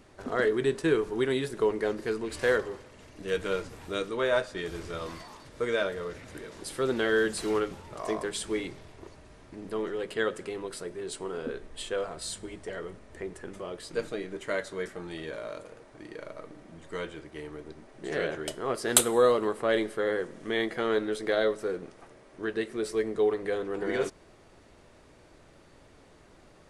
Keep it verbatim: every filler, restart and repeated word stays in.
Alright, we did too, but we don't use the golden gun because it looks terrible. Yeah, it does. The, the way I see it is, um, look at that, I got away from three of them. It's for the nerds who want to oh. think they're sweet. Don't really care what the game looks like, they just want to show how sweet they are by paying ten bucks. Definitely detracts away from the, uh, the uh, grudge of the game, or the yeah. treasury. No, it's the end of the world and we're fighting for mankind. There's a guy with a ridiculous looking golden gun running around.